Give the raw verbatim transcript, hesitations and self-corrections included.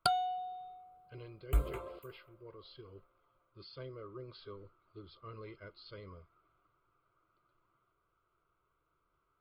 An endangered freshwater seal, the Saimaa ring seal, lives only at Saimaa.